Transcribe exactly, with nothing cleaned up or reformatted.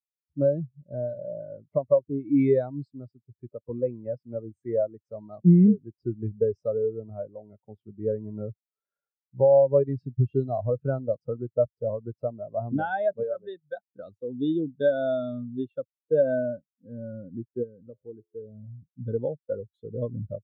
mig. Eh, framförallt i E M som jag suttit och tittat på länge, som jag vill se liksom att mm. vi tydligt basar ur den här långa konsolideringen nu. Vad, vad är din syn på Kina? Har det förändrats? Har det blivit bättre? Har det blivit sämre? Vad händer? Nej, jag tror det har blivit bättre. Alltså. Vi, gjorde, vi köpte eh, lite, la på lite derivater också. Det har vi inte haft